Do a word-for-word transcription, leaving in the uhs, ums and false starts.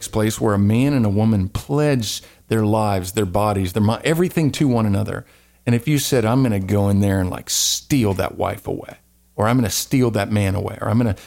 place where a man and a woman pledge their lives, their bodies, their mind, everything to one another. And if you said, I'm going to go in there and like steal that wife away, or I'm going to steal that man away, or I'm going to